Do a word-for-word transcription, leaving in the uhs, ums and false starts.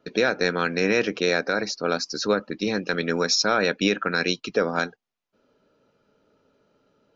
Peateema on energia- ja taristualaste suhete tihendamine U S A ja piirkonna riikide vahel.